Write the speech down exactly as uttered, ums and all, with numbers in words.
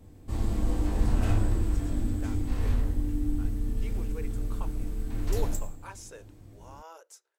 He was ready to come in. Daughter, I said, what?